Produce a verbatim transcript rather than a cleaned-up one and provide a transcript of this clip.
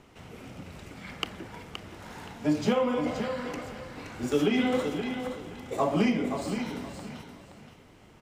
This gentleman is a leader of leaders. Of leaders.